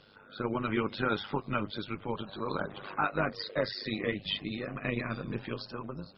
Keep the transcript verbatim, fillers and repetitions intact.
So one of your terse footnotes is reported to the left. Uh, that's S C H E M A, Adam, if you're still with us.